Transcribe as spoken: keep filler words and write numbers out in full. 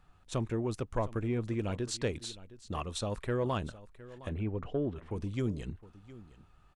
Sumter was the property of the United States, not of South Carolina, and he would hold it for the Union.